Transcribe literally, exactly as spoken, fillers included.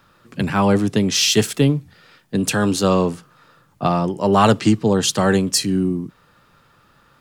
and how everything's shifting in terms of uh, a lot of people are starting to